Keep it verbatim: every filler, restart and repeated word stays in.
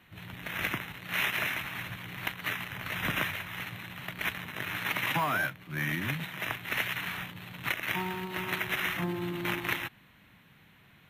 Quiet, please.